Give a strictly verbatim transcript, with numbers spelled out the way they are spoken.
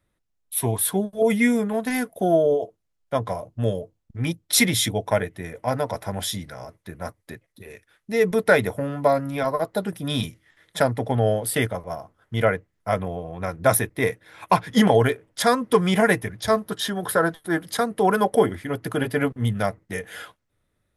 そう、そういうので、こう、なんかもう、みっちりしごかれて、あ、なんか楽しいなってなってって、で、舞台で本番に上がった時に、ちゃんとこの成果が見られ、あの、なん出せて、あ、今俺、ちゃんと見られてる、ちゃんと注目されてる、ちゃんと俺の声を拾ってくれてるみんなって、